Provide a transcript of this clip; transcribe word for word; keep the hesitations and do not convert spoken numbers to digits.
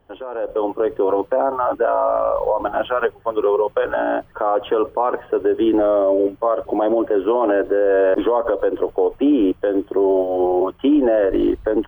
amenajare pe un proiect european, de a, o amenajare cu fonduri europene ca acel parc să devină un parc cu mai multe zone de joacă pentru copii, pentru tineri, pentru